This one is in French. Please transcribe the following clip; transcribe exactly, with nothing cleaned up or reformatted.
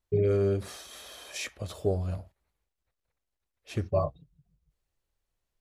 Euh, pff, je sais pas trop en vrai, hein. Je sais pas.